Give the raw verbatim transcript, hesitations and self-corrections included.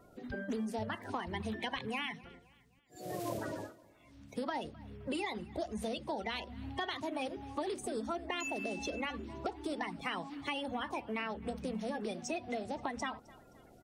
Đừng rời mắt khỏi màn hình các bạn nha. Thứ bảy, bí ẩn cuộn giấy cổ đại. Các bạn thân mến, với lịch sử hơn ba phẩy bảy triệu năm, bất kỳ bản thảo hay hóa thạch nào được tìm thấy ở biển chết đều rất quan trọng.